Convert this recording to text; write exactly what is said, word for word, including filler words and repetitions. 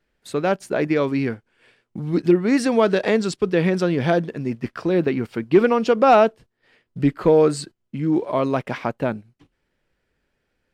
So that's the idea over here. The reason why the angels put their hands on your head and they declare that you're forgiven on Shabbat, because you are like a hatan.